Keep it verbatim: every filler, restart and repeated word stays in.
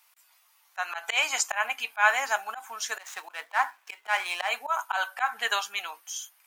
Tanmateix, estaran equipades amb una funció de seguretat que talli l'aigua al cap de dos minuts.